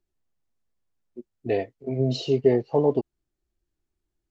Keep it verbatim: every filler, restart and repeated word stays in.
네, 음식의 선호도